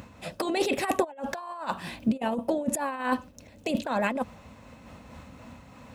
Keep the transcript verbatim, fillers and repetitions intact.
กูไม่คิดค่าตัวแล้วก็เดี๋ยวกูจะติดต่อร้านดอก